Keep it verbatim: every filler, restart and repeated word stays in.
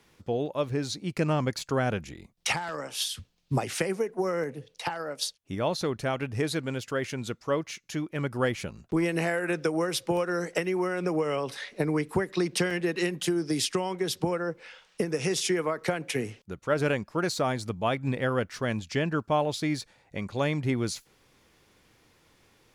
of his economic strategy. Tariffs. My favorite word, tariffs. He also touted his administration's approach to immigration. We inherited the worst border anywhere in the world, and we quickly turned it into the strongest border in the history of our country. The president criticized the Biden-era transgender policies and claimed he was